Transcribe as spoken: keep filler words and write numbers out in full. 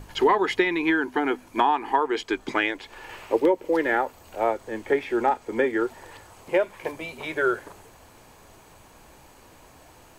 So while we're standing here in front of non-harvested plants, I will point out, uh, in case you're not familiar, hemp can be either